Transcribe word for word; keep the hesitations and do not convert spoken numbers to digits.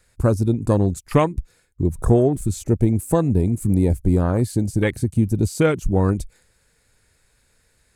President Donald Trump, who have called for stripping funding from the F B I since it executed a search warrant